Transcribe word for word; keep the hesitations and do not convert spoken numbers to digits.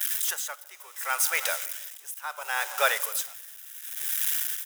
उच्च शक्तिको ट्रान्समिटर स्थापना गरेको छ।